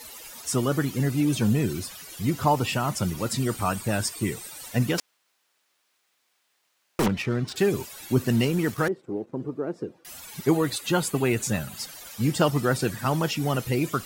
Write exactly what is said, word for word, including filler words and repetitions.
Celebrity interviews or news, you call the shots on what's in your podcast queue. And guess what? Insurance too, with the Name Your Price tool from Progressive. It works just the way it sounds. You tell Progressive how much you want to pay for